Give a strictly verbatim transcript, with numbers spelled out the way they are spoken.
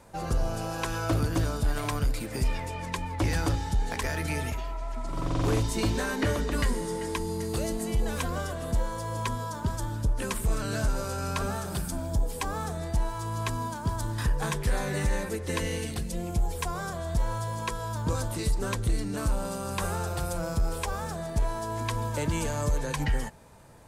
But it's not enough. Anyhow, I keep on.